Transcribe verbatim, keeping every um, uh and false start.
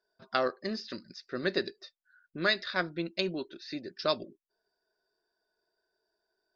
our instruments permitted it, we might have been able to see the trouble.